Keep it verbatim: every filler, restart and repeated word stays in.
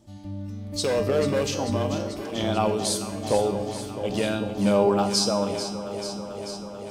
So a very emotional moment, and I was told, again, no, we're not selling it.